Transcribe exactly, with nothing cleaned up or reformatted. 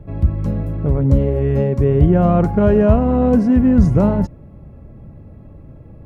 В небе яркая звезда